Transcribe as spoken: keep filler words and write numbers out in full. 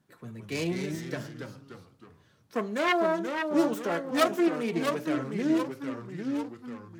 when the when game, the game is done. done. From now on, we will start every meeting with our new